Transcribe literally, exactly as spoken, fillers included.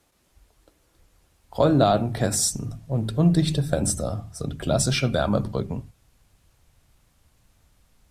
Rollladenkästen und undichte Fenster sind klassische Wärmebrücken.